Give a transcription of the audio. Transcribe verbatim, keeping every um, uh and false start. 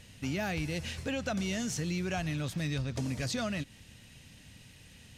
y aire, pero también se libran en los medios de comunicación.